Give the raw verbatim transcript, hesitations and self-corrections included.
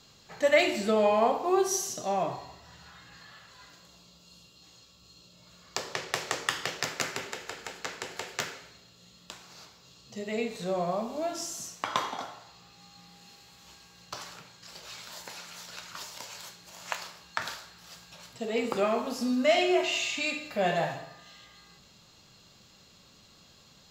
Três ovos, ó. Três ovos. Três ovos, meia xícara